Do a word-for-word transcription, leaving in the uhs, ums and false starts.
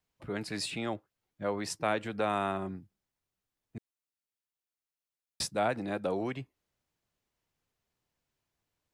Antes eles tinham é, o estádio da cidade, né, da U R I.